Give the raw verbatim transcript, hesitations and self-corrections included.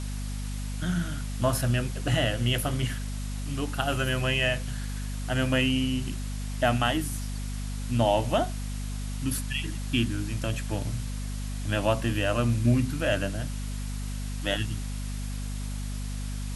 Nossa, minha, é, minha família, no meu caso, a minha mãe é, a minha mãe é a mais nova dos três filhos. Então, tipo, a minha avó teve ela muito velha, né? Velha.